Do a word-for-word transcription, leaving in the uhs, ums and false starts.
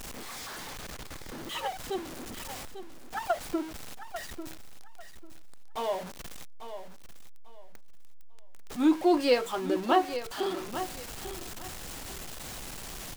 어, 어, 어. 물고기의 반대말? 물고기의 반대말?